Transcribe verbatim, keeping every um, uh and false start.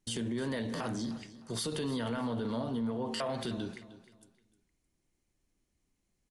Monsieur Lionel Tardy, pour soutenir l'amendement numéro quarante-deux.